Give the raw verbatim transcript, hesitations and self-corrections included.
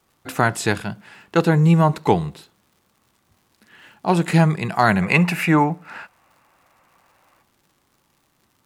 uitvaart zeggen dat er niemand komt. Als ik hem in Arnhem interview,